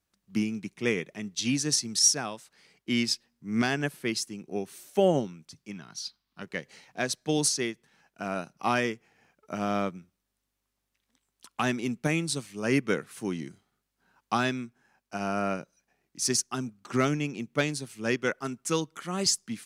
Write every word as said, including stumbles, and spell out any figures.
being declared. And Jesus himself is manifesting or formed in us. Okay, as Paul said, uh, I um, I'm in pains of labor for you. I'm, uh, he says, I'm groaning in pains of labor until Christ be